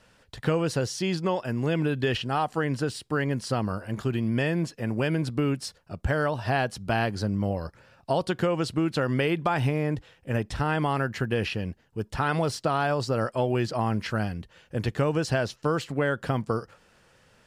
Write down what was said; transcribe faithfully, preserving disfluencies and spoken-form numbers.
Tecovas has seasonal and limited edition offerings this spring and summer, including men's and women's boots, apparel, hats, bags, and more. All Tecovas boots are made by hand in a time-honored tradition with timeless styles that are always on trend. And Tecovas has first wear comfort